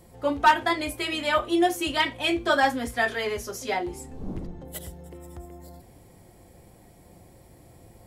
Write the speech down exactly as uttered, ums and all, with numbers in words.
compartan este video y nos sigan en todas nuestras redes sociales.